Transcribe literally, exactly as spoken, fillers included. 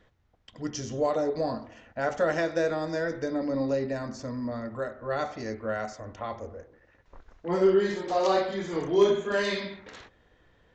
which is what I want. After I have that on there, then I'm going to lay down some uh, raffia grass on top of it. One of the reasons I like using a wood frame